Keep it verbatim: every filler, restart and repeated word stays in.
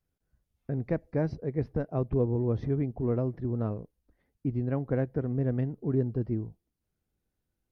En cap cas aquesta autoavaluació vincularà el tribunal, i tindrà un caràcter merament orientatiu.